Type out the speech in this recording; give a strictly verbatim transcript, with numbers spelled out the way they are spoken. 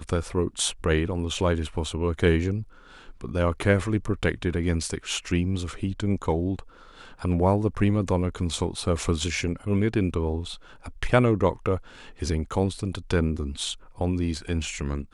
with their throats sprayed on the slightest possible occasion, but they are carefully protected against extremes of heat and cold, and while the prima donna consults her physician only at intervals, a piano doctor is in constant attendance on these instruments.